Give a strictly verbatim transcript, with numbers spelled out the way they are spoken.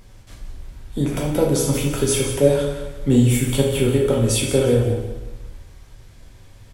Il tenta de s'infiltrer sur Terre, mais y fut capturé par les super-héros.